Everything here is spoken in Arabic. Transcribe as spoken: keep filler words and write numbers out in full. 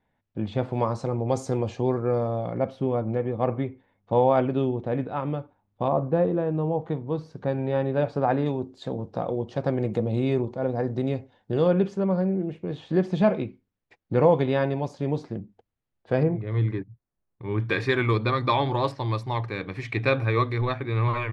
اللي شافه مثلا ممثل مشهور آه، لابسه أجنبي غربي، فهو قلده تقليد أعمى، فأدى إلى إنه موقف بص كان يعني لا يحسد عليه، واتش- وات- واتشتم من الجماهير واتقلبت عليه الدنيا، لأن هو اللبس ده ما كان مش مش لبس شرقي لراجل يعني مصري مسلم. فاهم؟ جميل جدا. والتأثير اللي قدامك ده عمره اصلا ما يصنعه كتاب، مفيش كتاب هيوجه واحد ان هو